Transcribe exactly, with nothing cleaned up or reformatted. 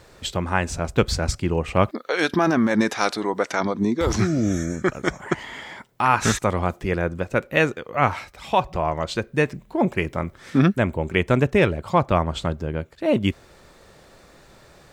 és tudom hány száz, több száz kilósak. Őt már nem mernéd hátulról betámadni, igaz? Hú, azt a rohadt életbe. Tehát ez ah, hatalmas, de, de konkrétan, uh-huh. nem konkrétan, de tényleg hatalmas nagy dögök. Együtt.